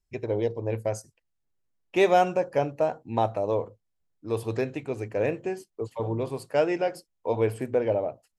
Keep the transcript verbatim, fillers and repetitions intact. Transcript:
que te la voy a poner fácil. ¿Qué banda canta Matador? ¿Los Auténticos Decadentes, Los Fabulosos Cadillacs o Bersuit Vergarabat?